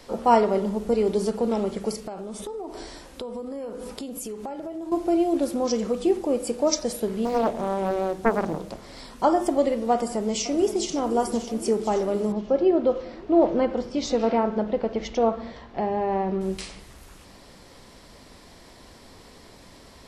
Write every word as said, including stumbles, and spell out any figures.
опалювального періоду зекономить якусь певну суму, то вони в кінці опалювального періоду зможуть готівкою ці кошти собі повернути. Але це буде відбуватися не щомісячно, а власне в кінці опалювального періоду. Ну, найпростіший варіант, наприклад, якщо е,